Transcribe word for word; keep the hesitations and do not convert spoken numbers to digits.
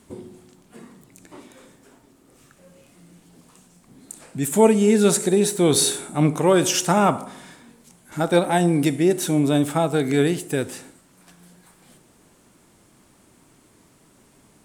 Bevor Jesus Christus am Kreuz starb, hat er ein Gebet um seinen Vater gerichtet.